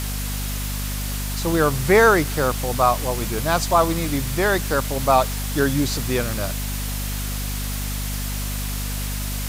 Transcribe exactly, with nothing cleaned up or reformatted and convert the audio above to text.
So we are very careful about what we do. And that's why we need to be very careful about your use of the internet.